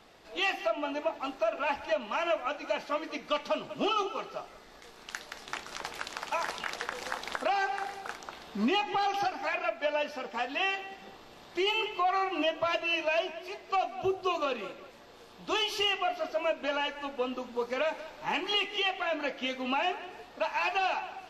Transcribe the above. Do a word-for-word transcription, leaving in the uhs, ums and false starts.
yes सम्बन्धमा अन्तर्राष्ट्रिय मानव अधिकार समिति गठन हुनुपर्छ र नेपाल सरकार र बेलायत सरकारले तीन करोड नेपालीलाई चित्त बुद्धो गरी दुई सय वर्षसम्म बेलायतको बन्दुक बोकेर हामीले के पायौं र के गुमायौं र आज